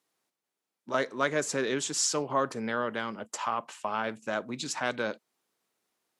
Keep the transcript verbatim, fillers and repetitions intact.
like like I said, it was just so hard to narrow down a top five that we just had to